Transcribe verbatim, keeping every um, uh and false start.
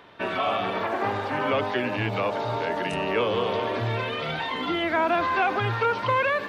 La que llena de alegría llegar hasta vuestros corazones.